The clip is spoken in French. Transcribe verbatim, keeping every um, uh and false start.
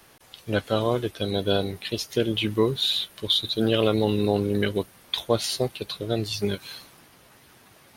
La parole est à Madame Christelle Dubos, pour soutenir l'amendement numéro trois cent quatre-vingt-dix-neuf.